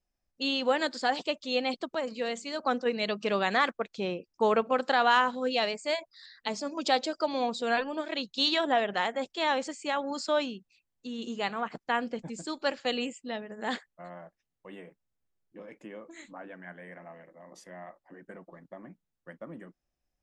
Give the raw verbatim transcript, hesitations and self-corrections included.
Y bueno, tú sabes que aquí en esto, pues yo decido cuánto dinero quiero ganar, porque cobro por trabajo y a veces a esos muchachos como son algunos riquillos, la verdad es que a veces sí abuso y, y, y gano bastante. Estoy súper feliz, la verdad. Ah, oye, yo es que yo, vaya, me alegra la verdad. O sea, a ver, pero cuéntame, cuéntame yo.